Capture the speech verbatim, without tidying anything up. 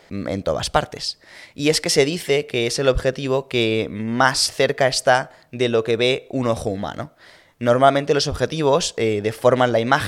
en todas partes. Y es que se dice que es el objetivo que más cerca está de lo que ve un ojo humano. Normalmente los objetivos eh, deforman la imagen